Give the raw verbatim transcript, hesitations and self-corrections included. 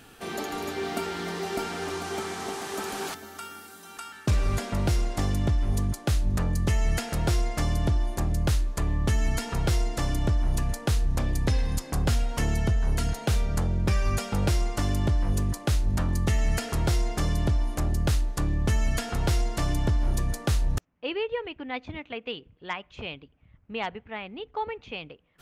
ఈ వీడియో మీకు నచ్చినట్లయితే లైక్ చేయండి, మీ అభిప్రాయాన్ని కామెంట్ చేయండి.